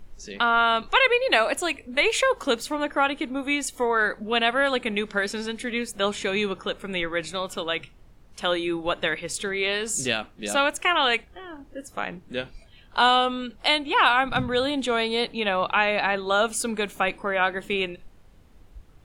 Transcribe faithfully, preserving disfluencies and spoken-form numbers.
See. Um, but I mean, you know, it's like they show clips from the Karate Kid movies for whenever like a new person is introduced, they'll show you a clip from the original to like tell you what their history is. Yeah, yeah. So it's kind of like, eh, it's fine. Yeah. Um, and yeah, I'm I'm really enjoying it. You know, I I love some good fight choreography, and